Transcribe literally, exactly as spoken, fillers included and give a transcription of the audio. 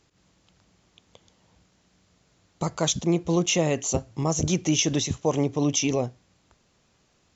пока что не получается мозги ты еще до сих пор не получила